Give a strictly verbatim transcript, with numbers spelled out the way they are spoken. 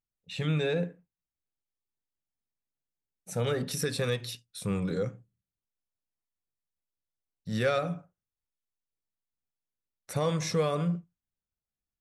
Şimdi sana iki seçenek sunuluyor. Ya tam şu an